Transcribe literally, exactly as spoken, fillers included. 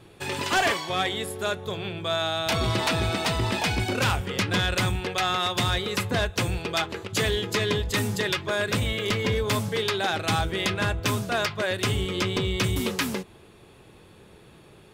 अरे वाइस्ता तुम्बा रावे नरंबा वाइस्ता तुम्बा चल चल चंचल परी वो पिल्ला रावे ना तोता परी।